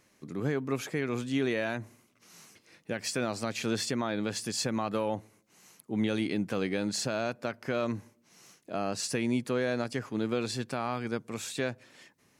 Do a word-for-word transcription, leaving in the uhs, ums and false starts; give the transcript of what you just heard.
Druhý obrovský rozdíl je, jak jste naznačili s těma investicema do umělé inteligence, tak stejný to je na těch univerzitách, kde prostě